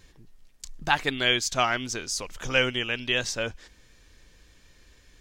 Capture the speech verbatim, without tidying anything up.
back in those times it was sort of colonial India, so